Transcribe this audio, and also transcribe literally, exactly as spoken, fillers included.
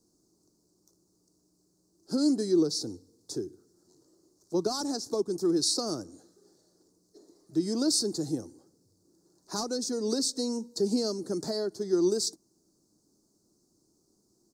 Whom do you listen to? Well, God has spoken through his Son. Do you listen to him? How does your listening to him compare to your listening